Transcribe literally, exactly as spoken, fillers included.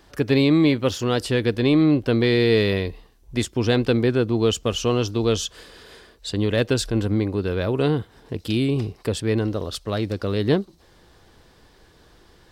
que tenim i personatge que tenim, també disposem també de dues persones, dues senyoretes que ens han vingut a veure aquí, que es venen de l'esplai de Calella.